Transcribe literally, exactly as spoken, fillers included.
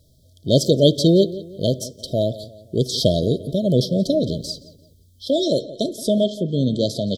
Let's get right to it. Let's talk with Charlotte about emotional intelligence. Charlotte, thanks so much for being a guest on the